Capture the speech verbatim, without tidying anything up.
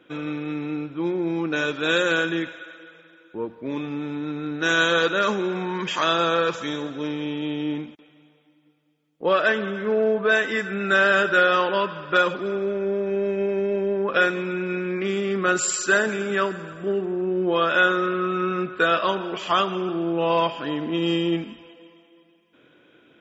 دون ذلك وكنا لهم حافظين وأيوب إذ نادى ربه أني مسني الضر وأنت أرحم الراحمين